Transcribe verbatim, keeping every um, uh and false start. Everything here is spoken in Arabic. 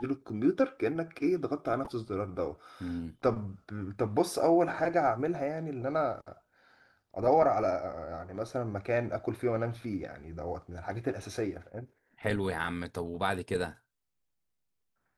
له الكمبيوتر كانك ايه ضغطت على نفس الزرار ده. مم. طب طب بص، اول حاجه هعملها يعني ان انا ادور على يعني مثلا مكان اكل فيه وانام فيه، يعني دوت من الحاجات الاساسيه، فاهم؟ حلو يا عم. طب وبعد كده؟